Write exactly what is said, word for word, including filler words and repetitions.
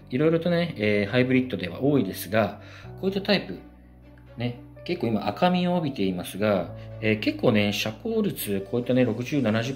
いろいろとね、えー、ハイブリッドでは多いですが、こういったタイプ、ね、結構今赤みを帯びていますが、えー、結構ね、遮光率、こういったね、ろくじゅう、ななじゅっ